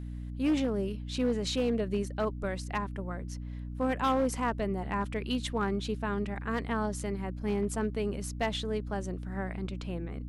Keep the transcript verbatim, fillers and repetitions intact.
Usually, she was ashamed of these outbursts afterwards, for it always happened that after each one she found her Aunt Allison had planned something especially pleasant for her entertainment.